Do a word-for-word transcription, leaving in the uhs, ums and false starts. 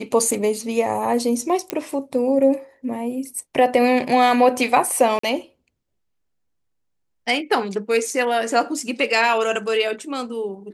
de possíveis viagens, mais para o futuro, mas para ter um- uma motivação, né? É, então, depois se ela, se ela conseguir pegar a Aurora Boreal, eu te mando